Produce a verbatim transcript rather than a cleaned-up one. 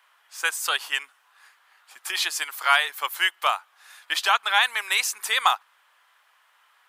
Setzt euch hin. Die Tische sind frei verfügbar. Wir starten rein mit dem nächsten Thema.